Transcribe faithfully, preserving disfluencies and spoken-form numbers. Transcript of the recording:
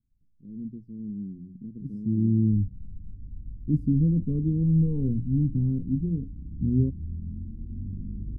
Realmente son una persona maravillosa. Sí. Y sí, sobre todo, digo, cuando uno está, viste, medio